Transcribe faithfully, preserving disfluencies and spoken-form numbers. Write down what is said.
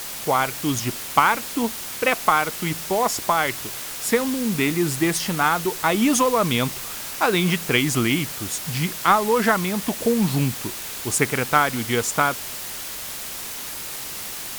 quartos de parto, pré-parto e pós-parto, sendo um deles destinado a isolamento, além de três leitos de alojamento conjunto. O secretário de Estado